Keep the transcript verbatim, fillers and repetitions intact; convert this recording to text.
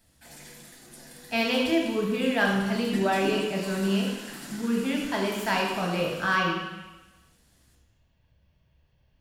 এনেতে বুঢ়ীৰ ৰাংঢালী বোৱাৰীয়েক এজনীয়ে বুঢ়ীৰ ফালে চাই কলে আই